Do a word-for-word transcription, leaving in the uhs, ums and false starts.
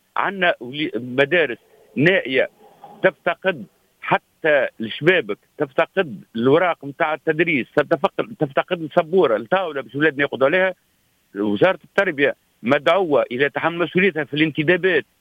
عندنا مدارس نائية تفتقد حتى الشبابك، تفتقد الوراق نتاع التدريس، تفتقد السبورة الطاولة باش ولادنا يقعدوا عليها. وزارة التربية مدعوة إلى تحمل مسؤوليتها في الانتدابات